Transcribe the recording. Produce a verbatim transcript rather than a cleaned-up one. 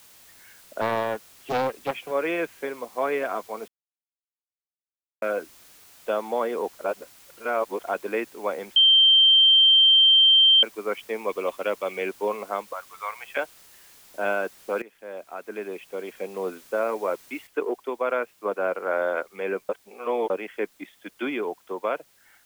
جشنواره فیلم های افغانستان در ماه اکتبر بود ادلید و امسال گذاشتیم و بالاخره به ملبورن هم برگزار میشه. تاریخ ادلیدش تاریخ نوزده و بیست اکتبر است و در ملبورن تاریخ بیست و دو اکتبر